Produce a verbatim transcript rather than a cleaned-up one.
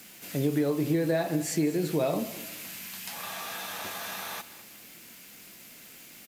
And you'll be able to hear that and see it as well.